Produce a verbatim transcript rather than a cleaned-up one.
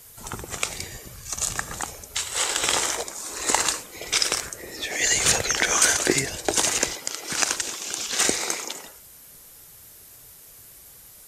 It's a really fucking drawn out video.